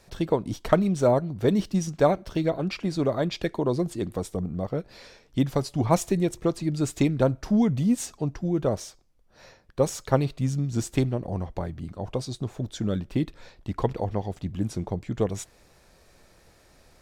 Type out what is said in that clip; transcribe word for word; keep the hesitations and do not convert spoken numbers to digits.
Datenträger und ich kann ihm sagen, wenn ich diesen Datenträger anschließe oder einstecke oder sonst irgendwas damit mache, jedenfalls du hast den jetzt plötzlich im System, dann tue dies und tue das. Das kann ich diesem System dann auch noch beibiegen. Auch das ist eine Funktionalität, die kommt auch noch auf die Blinzeln Computer. Das